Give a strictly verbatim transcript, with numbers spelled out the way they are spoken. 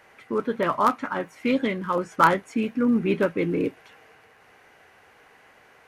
Wurde der Ort als Ferienhaus-Waldsiedlung wiederbelebt.